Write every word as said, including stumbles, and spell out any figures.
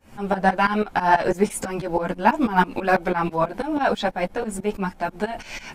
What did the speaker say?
va dadam O'zbekistonga bordilar. Men ham ular bilan bordim va o'sha paytda o'zbek maktabida